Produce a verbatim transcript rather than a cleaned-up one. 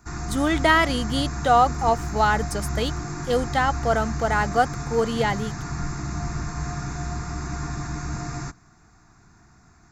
जुलडारिगी tug of war जस्तै एउटा परम्परागत कोरियाली